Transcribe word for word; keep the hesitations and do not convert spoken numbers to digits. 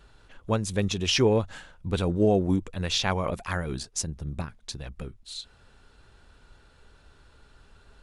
Once ventured ashore, but a war whoop and a shower of arrows sent them back to their boats.